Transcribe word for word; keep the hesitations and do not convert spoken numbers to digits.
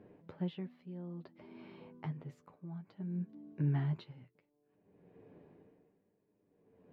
pleasure field and this quantum magic.